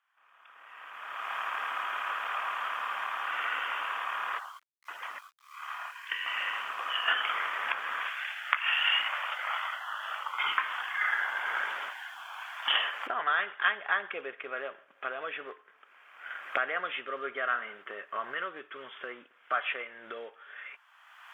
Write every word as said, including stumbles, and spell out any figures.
No, ma an- anche perché parliamo, parliamoci, parliamoci proprio chiaramente, o a meno che tu non stai facendo